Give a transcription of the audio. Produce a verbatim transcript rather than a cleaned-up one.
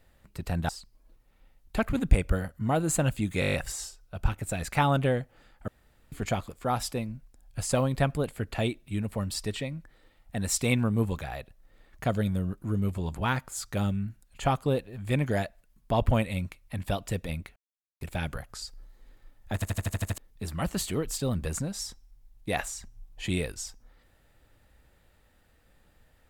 to ten dollars. Tucked with the paper, Martha sent a few gifts: a pocket-sized calendar, a for chocolate frosting, a sewing template for tight uniform stitching, and a stain removal guide covering the r- removal of wax, gum, chocolate, vinaigrette, ballpoint ink, and felt tip ink for fabrics. Is Martha Stewart still in business? Yes, she is.